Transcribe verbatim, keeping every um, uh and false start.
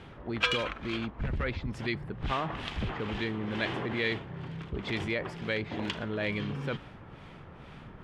We've got the preparation to do for the path, which I'll be doing in the next video, which is the excavation and laying in the sub